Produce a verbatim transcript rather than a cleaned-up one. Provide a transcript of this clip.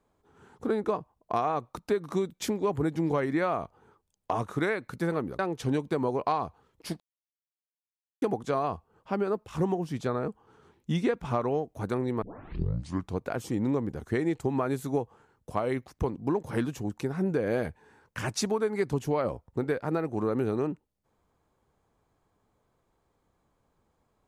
그러니까 아 그때 그 친구가 보내준 과일이야. 아 그래 그때 생각합니다. 그냥 저녁 때 먹을 아 죽 먹자 하면은 바로 먹을 수 있잖아요. 이게 바로 과장님을 더 딸 수 있는 겁니다. 괜히 돈 많이 쓰고 과일 쿠폰 물론 과일도 좋긴 한데 같이 보내는 게 더 좋아요. 근데 하나를 고르라면 저는